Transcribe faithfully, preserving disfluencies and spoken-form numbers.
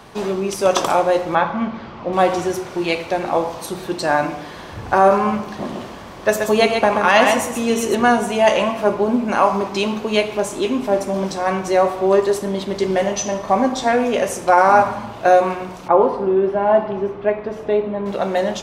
viele Research-Arbeit machen, um halt dieses Projekt dann auch zu füttern. Ähm, Das Projekt beim I S S B ist immer sehr eng verbunden, auch mit dem Projekt, was ebenfalls momentan sehr auf Hold ist, nämlich mit dem Management Commentary. Es war ähm, Auslöser dieses Practice Statement on Management